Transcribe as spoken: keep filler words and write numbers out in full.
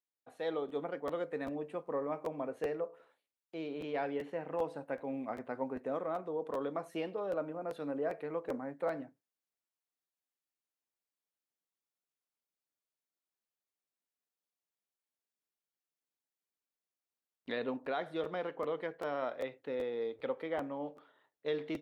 Marcelo, yo me recuerdo que tenía muchos problemas con Marcelo y, y había ese roce hasta con, hasta con Cristiano Ronaldo, hubo problemas siendo de la misma nacionalidad, que es lo que más extraña. Era un crack, yo me recuerdo que hasta, este, creo que ganó el título